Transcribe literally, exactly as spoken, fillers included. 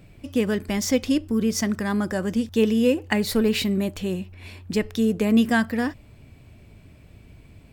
केवल पैंसठ ही पूरी संक्रामक अवधि के लिए आइसोलेशन में थे, जबकि दैनिक आंकड़ा